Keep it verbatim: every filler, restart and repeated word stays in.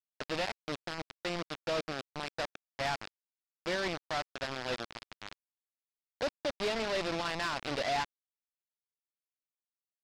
But it actually sounds the same as it does when it's mic'd up with the cabin. Very impressive emulator. Let's put the emulated line out into app.